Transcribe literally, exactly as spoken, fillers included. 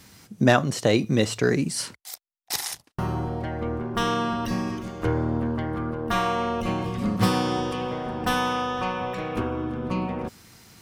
Mountain State Mysteries.